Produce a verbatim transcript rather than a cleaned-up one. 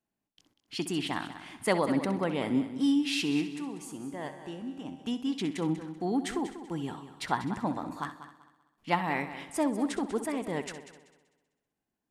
实际上，在我们中国人衣食住行的点点滴滴之中，无处不有传统文化。然而，在无处不在的